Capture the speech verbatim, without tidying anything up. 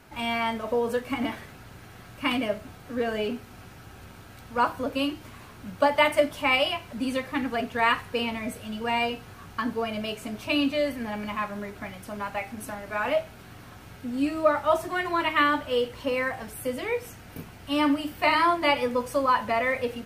and the holes are kind of kind of really rough looking, but that's okay. These are kind of like draft banners anyway. I'm going to make some changes and then I'm going to have them reprinted, so I'm not that concerned about it. You are also going to want to have a pair of scissors, and we found that it looks a lot better if you